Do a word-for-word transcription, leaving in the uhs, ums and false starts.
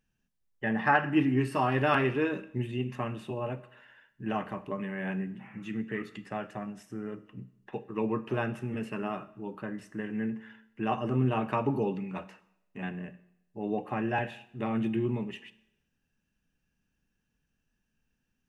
Yani her bir üyesi ayrı ayrı müziğin tanrısı olarak lakaplanıyor yani. Jimmy Page gitar tanrısı, Robert Plant'in mesela vokalistlerinin adamın lakabı Golden God. Yani o vokaller daha önce duyulmamış bir